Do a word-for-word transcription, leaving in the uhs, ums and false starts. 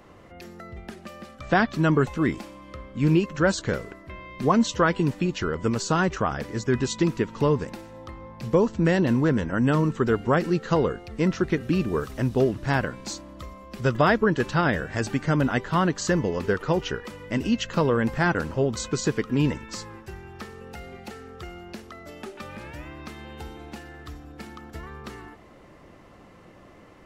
Fact number three. Unique dress code. One striking feature of the Maasai tribe is their distinctive clothing. Both men and women are known for their brightly colored, intricate beadwork and bold patterns. The vibrant attire has become an iconic symbol of their culture, and each color and pattern holds specific meanings.